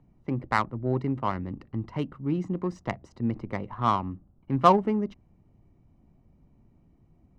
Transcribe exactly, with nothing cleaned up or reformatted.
think about the ward environment and take reasonable steps to mitigate harm, involving the